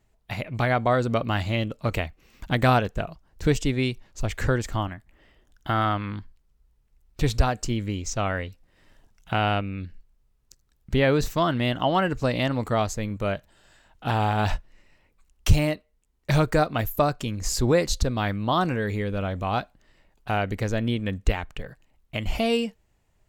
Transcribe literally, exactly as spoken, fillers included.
I got bars about my hand. Okay, I got it though. Twitch T V slash Curtis Connor. Um, Twitch dot T V, sorry. Um, but yeah, it was fun, man. I wanted to play Animal Crossing, but uh, can't hook up my fucking Switch to my monitor here that I bought uh, because I need an adapter. And hey,